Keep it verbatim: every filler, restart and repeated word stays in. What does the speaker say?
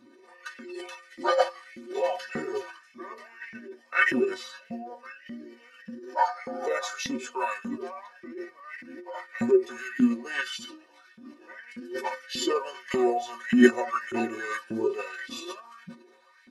Anyways, thanks for subscribing. I hope to give you at least seven thousand eight hundred eighty-eight more days.